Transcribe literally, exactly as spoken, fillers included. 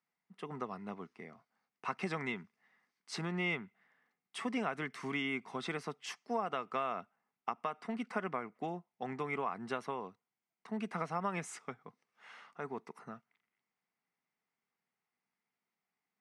조금 더 만나볼게요. 박혜정님, 진우님, 초딩 아들 둘이 거실에서 축구하다가 아빠 통기타를 밟고 엉덩이로 앉아서 통기타가 사망했어요. 아이고 어떡하나.